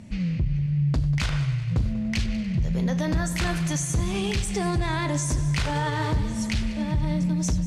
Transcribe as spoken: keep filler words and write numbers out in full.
There'll be nothing else left to say. Still not a surprise. Surprise, no surprise.